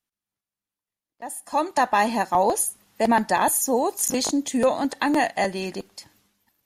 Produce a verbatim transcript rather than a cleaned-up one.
Das kommt dabei heraus, wenn man das so zwischen Tür und Angel erledigt.